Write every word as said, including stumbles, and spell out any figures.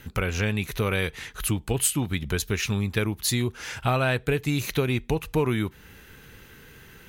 pre ženy, ktoré chcú podstúpiť bezpečnú interrupciu, ale aj pre tých, ktorí podporujú